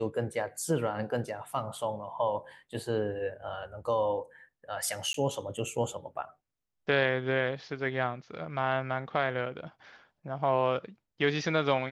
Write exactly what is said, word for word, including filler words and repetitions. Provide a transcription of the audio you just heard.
更加自然，更加放松，然后就是呃能够呃想说什么就说什么吧。对对，是这个样子，蛮蛮快乐的。然后尤其是那种